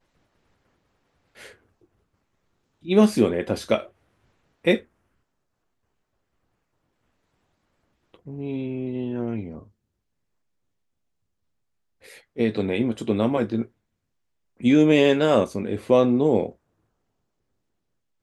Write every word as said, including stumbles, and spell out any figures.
いますよね、確か。えトニーなんや。えっとね、今ちょっと名前で、有名な、その エフワン の、